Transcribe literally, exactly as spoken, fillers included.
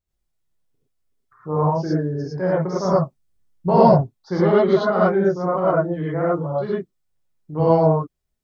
Donc, c'est- c'était un peu ça. Bon, c'est vrai que chaque année ne sera pas l'année du Real Madrid. Bon,